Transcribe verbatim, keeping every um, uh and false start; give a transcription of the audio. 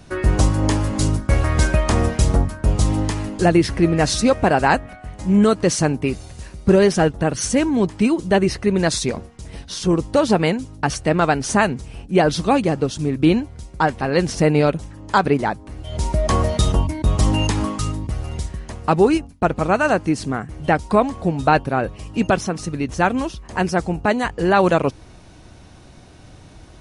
La discriminació per edat no té sentit, però és el tercer motiu de discriminació. Sortosament estem avançant i els Goya dos mil vint, el talent sènior ha brillat. Avui, per parlar d'edatisme, de com combatre'l i per sensibilitzar-nos, ens acompanya Laura Rossell.